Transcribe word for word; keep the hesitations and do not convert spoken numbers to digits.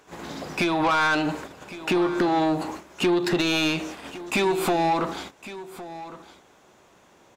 Q one, Q two, Q three, Q four, Q four